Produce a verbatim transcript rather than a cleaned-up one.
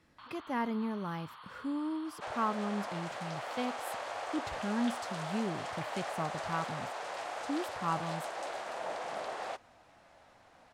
Get that in your life. Whose problems are you trying to fix? Who turns to you to fix all the problems? Whose problems